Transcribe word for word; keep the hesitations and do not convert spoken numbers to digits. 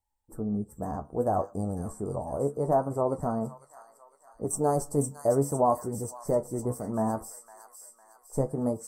between each map without any issue at all. It, it happens all the time. It's nice to every so often just check your different maps, check and make